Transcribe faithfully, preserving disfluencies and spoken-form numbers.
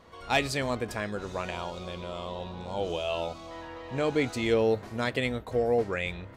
I just didn't want the timer to run out, and then, um, oh well. No big deal. Not getting a coral ring.